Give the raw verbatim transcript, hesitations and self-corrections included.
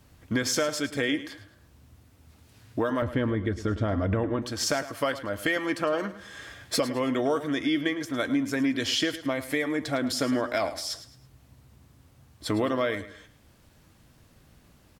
necessitate where my family gets their time. I don't want to sacrifice my family time, so I'm going to work in the evenings, and that means I need to shift my family time somewhere else. So what am I